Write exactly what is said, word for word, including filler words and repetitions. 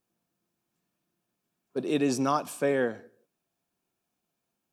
But it is not fair